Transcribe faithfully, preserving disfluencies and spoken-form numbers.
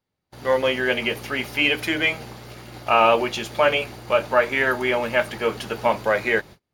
Normally you're going to get three feet of tubing, uh, which is plenty, but right here we only have to go to the pump right here.